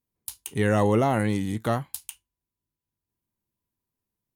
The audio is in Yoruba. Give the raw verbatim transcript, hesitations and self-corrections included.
Ìràwọ̀ láàrin ìyíká.